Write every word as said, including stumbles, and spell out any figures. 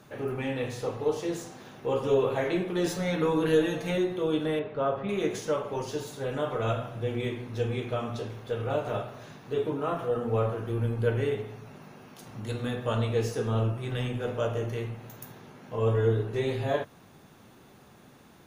To remain extra cautious. और जो hiding place में ये लोग रह रहे थे तो इन्हें काफ़ी एक्स्ट्रा कॉशियस रहना पड़ा जब ये जब ये काम चल, चल रहा था। They could not run water during the day, दिन में पानी का इस्तेमाल भी नहीं कर पाते थे। और दे हैड